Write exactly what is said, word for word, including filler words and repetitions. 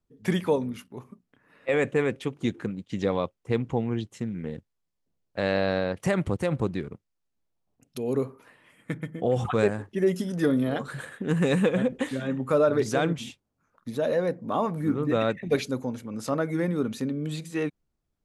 Trik olmuş bu. Evet evet, çok yakın iki cevap. Tempo mu ritim mi? Ee, tempo tempo diyorum. Doğru. Oh be. ikide iki gidiyorsun ya. Ben, yani bu kadar beklemiyordum. Güzelmiş. Güzel evet ama gü- Bunu da dedim en başında konuşmanı. Sana güveniyorum. Senin müzik zevkin